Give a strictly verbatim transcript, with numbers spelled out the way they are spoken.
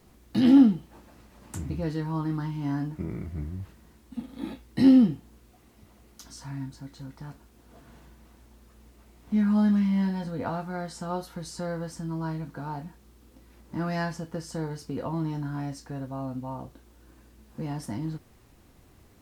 Because you're holding my hand. Mm-hmm. Sorry, I'm so choked up. You're holding my hand as we offer ourselves for service in the light of God. And we ask that this service be only in the highest good of all involved. We ask the angels.